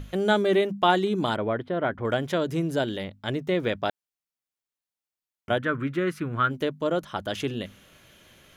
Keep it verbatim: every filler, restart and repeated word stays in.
तेन्नामेरेन पाली मारवाडच्या राठोडांच्या अधीन जाल्लें आनी ते वेपारी राजा विजय सिंहान तें परत हाताशिल्लें.